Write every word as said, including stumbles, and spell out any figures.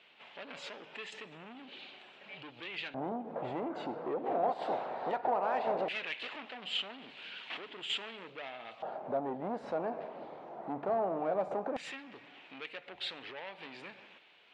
Olha só o testemunho do Benjamin. Gente, eu não ouço. E a coragem de vir aqui contar um sonho. Outro sonho da, da Melissa, né? Então, elas estão crescendo. Daqui a pouco são jovens, né?